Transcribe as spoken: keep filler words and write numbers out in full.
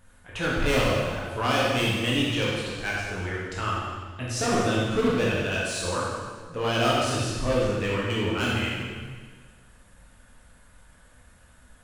I turned pale at that, for I had made many jokes to pass the weary time, and some of them could have been of that sort, though I had honestly supposed that they were new when I made them.